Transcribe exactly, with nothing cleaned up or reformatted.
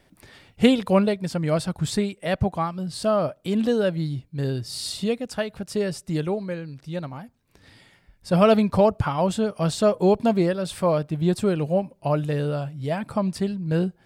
Helt grundlæggende, som I også har kunne se af programmet, så indleder vi med cirka tre kvarters dialog mellem Dian og mig. Så holder vi en kort pause, og så åbner vi ellers for det virtuelle rum og lader jer komme til med